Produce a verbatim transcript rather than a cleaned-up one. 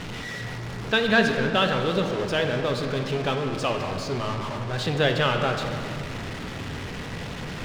但一开始可能大家想说，这火灾难道是跟天干物造导致吗？好，那现在加拿大讲，